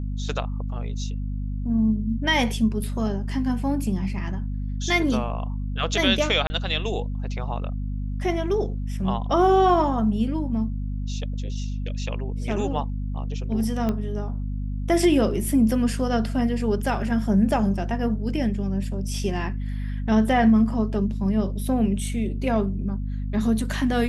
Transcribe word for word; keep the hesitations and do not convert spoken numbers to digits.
是的，和朋友一起。嗯，那也挺不错的，看看风景啊啥的。那你，是的，然后这边 那你第二 trail 还能看见鹿，还挺好的看见鹿什么？啊。哦，麋鹿吗？小就小小鹿，麋小鹿吗？鹿，啊，就是鹿。我不知道，我不知道。但是有一次你这么说到，突然就是我早上很早很早，大概五点钟的时候起来，然后在门口等朋友送我们去钓鱼嘛，然后就看到